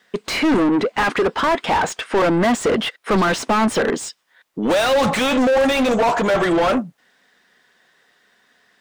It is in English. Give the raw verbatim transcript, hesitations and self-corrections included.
tuned after the podcast for a message from our sponsors. Well, good morning and welcome everyone.